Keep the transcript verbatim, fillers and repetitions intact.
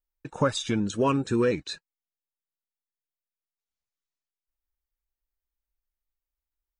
Questions one to eight.